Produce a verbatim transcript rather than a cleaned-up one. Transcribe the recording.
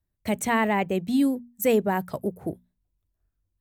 ka tara da biyu zai baka uku.